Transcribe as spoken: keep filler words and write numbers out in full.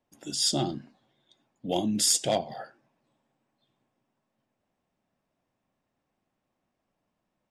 the sun, one star.